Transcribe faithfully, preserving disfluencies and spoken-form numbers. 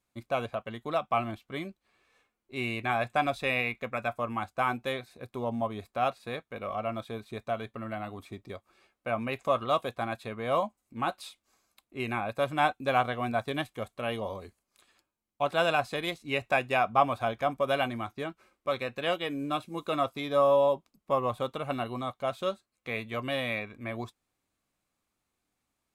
de esa película, Palm Springs. Y nada, esta no sé qué plataforma está. Antes estuvo en Movistar, sé, pero ahora no sé si está disponible en algún sitio. Pero Made for Love está en H B O Max. Y nada, esta es una de las recomendaciones que os traigo hoy. Otra de las series, y esta ya vamos al campo de la animación, porque creo que no es muy conocido por vosotros en algunos casos, que yo me, me gusta.